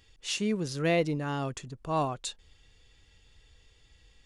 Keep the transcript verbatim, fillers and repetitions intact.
She was ready now to depart.